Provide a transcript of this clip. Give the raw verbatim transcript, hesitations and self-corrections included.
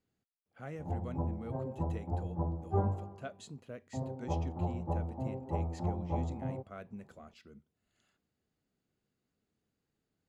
Hi everyone and welcome to Tech Talk, the home for tips and tricks to boost your creativity and tech skills using iPad in the classroom.